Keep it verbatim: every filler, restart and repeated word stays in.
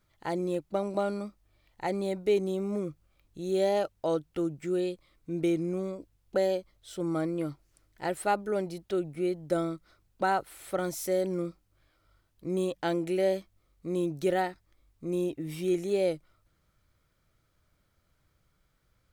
aniekpangbanu, aniebenimu, iyɛ, ɔtɔdwe, mbenu, kpɛ, sumanio. Alpha blɔ di tɔdwe dã kpa francais nu, ni anglais, ni gra, ni vielie.